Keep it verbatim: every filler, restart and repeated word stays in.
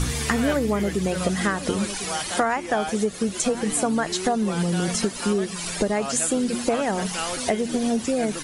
I really wanted to make them happy, for I felt as if we'd taken so much from them when we took you, but I just seemed to fail. Everything I did,